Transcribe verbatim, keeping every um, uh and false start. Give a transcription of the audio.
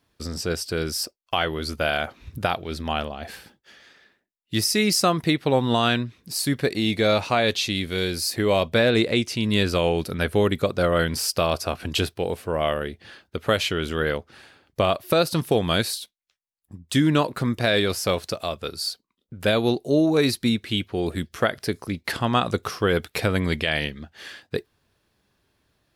and sisters, I was there. That was my life. You see some people online, super eager, high achievers, who are barely eighteen years old and they've already got their own startup and just bought a Ferrari. The pressure is real. But first and foremost, do not compare yourself to others. There will always be people who practically come out of the crib killing the game. They